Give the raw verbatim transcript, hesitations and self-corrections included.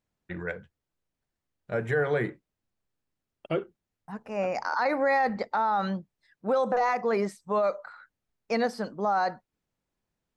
read. Uh, Jerry Lee. Oh. Okay, I read um, Will Bagley's book, Innocent Blood,